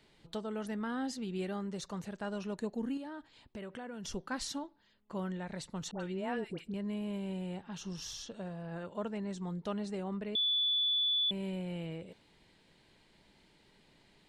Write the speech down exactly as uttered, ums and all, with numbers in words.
Todos los demás vivieron desconcertados lo que ocurría, pero claro, en su caso, con la responsabilidad de que tiene a sus eh, órdenes montones de hombres, eh,